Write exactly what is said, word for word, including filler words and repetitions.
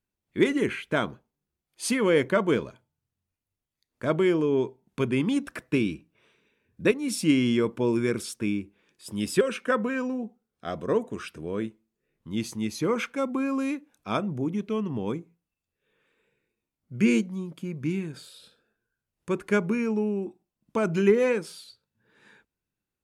Видишь, там сивая кобыла? Кобылу подымит-к ты, донеси ее полверсты. Снесешь кобылу, оброк уж твой. Не снесешь кобылы, ан будет он мой. Бедненький бес под кобылу подлез.